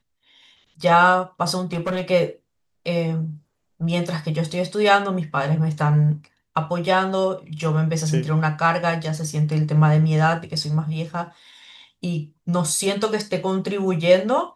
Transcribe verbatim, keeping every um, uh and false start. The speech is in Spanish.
Ya pasó un tiempo en el que eh, mientras que yo estoy estudiando, mis padres me están apoyando, yo me empecé a sentir Sí, una carga, ya se siente el tema de mi edad, de que soy más vieja y no siento que esté contribuyendo